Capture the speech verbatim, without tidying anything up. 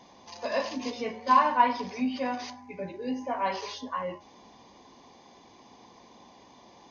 veröffentlichte zahlreiche Bücher über die österreichischen Alpen.